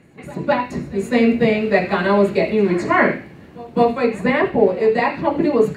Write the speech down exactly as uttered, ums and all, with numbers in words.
expect the same thing that Ghana was getting in return. But for example, if that company was